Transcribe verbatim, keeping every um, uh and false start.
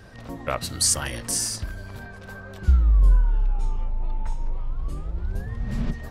Drop some science.